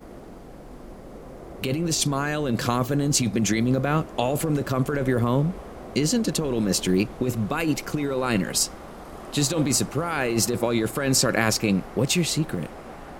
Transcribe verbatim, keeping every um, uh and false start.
Getting the smile and confidence you've been dreaming about, all from the comfort of your home, isn't a total mystery with Byte clear aligners. Just don't be surprised if all your friends start asking, what's your secret?